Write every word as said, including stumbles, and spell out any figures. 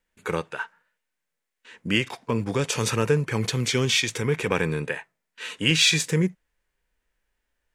그렇다. 미 국방부가 전산화된 병참 지원 시스템을 개발했는데 이 시스템이